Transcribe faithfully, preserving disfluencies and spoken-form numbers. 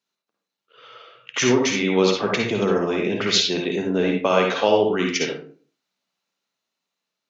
Georgi was particularly interested in the Baikal region.